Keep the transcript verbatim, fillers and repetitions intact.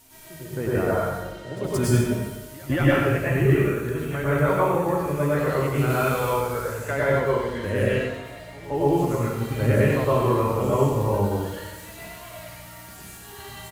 Op te zitten. Ja, en heel leuk. Dus maar ik ben ook allemaal kort en dan lekker over nadenken. Kijken ook over de ogen. De hele dag door de ogen.